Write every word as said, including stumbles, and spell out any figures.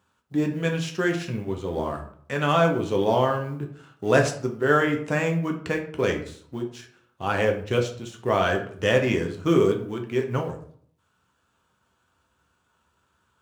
The administration was alarmed, and I was alarmed lest the very thing would take place which I have just described, that is, Hood would get north.